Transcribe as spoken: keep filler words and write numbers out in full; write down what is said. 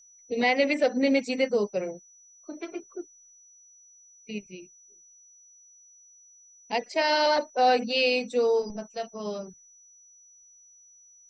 तो मैंने भी सपने में जीते दो करोड़। जी जी। अच्छा, अ, ये जो मतलब